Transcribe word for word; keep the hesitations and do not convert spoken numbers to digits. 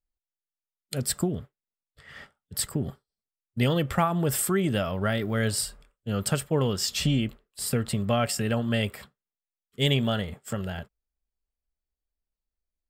That's cool. It's cool. The only problem with free though, right? Whereas, you know, Touch Portal is cheap. It's thirteen bucks. They don't make any money from that.